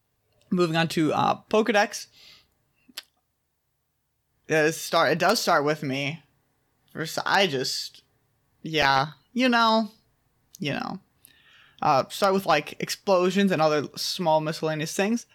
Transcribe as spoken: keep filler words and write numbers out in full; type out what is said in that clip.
Moving on to uh, Pokedex. It, start, it does start with me. First, I just... Yeah, you know. You know. Uh, start with, like, explosions and other small miscellaneous things.